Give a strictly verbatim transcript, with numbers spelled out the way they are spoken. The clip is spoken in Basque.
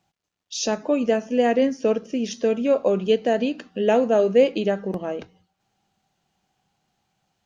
Sako idazlearen zortzi istorio horietarik lau daude irakurgai.